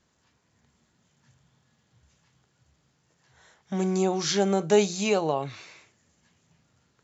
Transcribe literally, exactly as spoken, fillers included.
мне уже надоело